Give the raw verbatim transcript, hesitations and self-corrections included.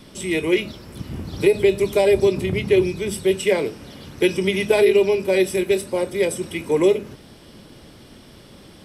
eroi, drept pentru care vom trimite un gând special pentru militarii români care servesc patria sub tricolor,